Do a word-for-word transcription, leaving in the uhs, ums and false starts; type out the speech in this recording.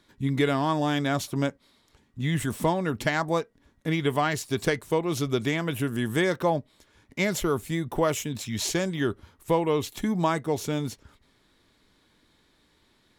You can get an online estimate. Use your phone or tablet, any device, to take photos of the damage of your vehicle. Answer a few questions. You send your photos to Michelson's.